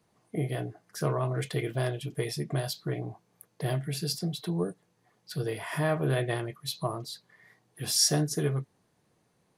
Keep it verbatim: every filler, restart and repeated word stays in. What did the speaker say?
Again, accelerometers take advantage of basic mass spring damper systems to work, so they have a dynamic response. They're sensitive